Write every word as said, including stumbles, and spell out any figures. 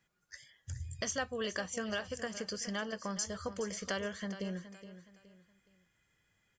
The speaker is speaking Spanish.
Es la publicación gráfica institucional del Consejo Publicitario Argentino.